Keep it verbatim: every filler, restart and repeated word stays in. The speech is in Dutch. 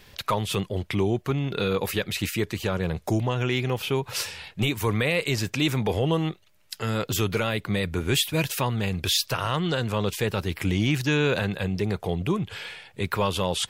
kansen ontlopen, uh, of je hebt misschien veertig jaar in een coma gelegen of zo. Nee, voor mij is het leven begonnen uh, zodra ik mij bewust werd van mijn bestaan en van het feit dat ik leefde en, en dingen kon doen. Ik was als